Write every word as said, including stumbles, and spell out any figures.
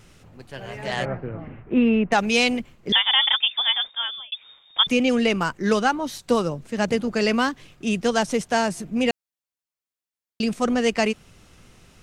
Muchas gracias. gracias. Y también tiene un lema, lo damos todo. Fíjate tú qué lema y todas estas... Mira, el informe de Caritas